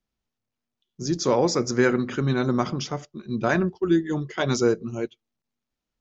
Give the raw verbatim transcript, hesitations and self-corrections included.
Sieht so aus, als wären kriminelle Machenschaften in deinem Kollegium keine Seltenheit.